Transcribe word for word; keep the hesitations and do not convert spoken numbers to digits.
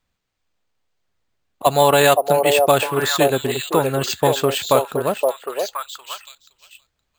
Ama oraya yaptığım iş başvurusuyla birlikte onların sponsorship hakkı var.